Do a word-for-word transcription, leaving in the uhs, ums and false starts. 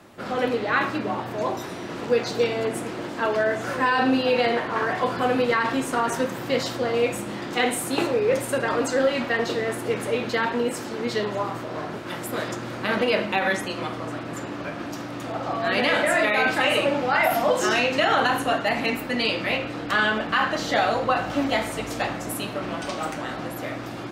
Okonomiyaki waffle, which is our crab meat and our okonomiyaki sauce with fish flakes and seaweed. So that one's really adventurous. It's a Japanese fusion waffle. Excellent. I don't think I've ever seen waffles like this before. Oh, I know, it's very exciting. Wild. I know, that's what, that hence the name, right? Um, at the show, what can guests expect to see from Waffle Gone Wild this year?